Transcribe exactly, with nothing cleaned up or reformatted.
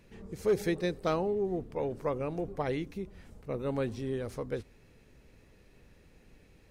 E foi feito então o, o programa O P A I C, programa de alfabetização.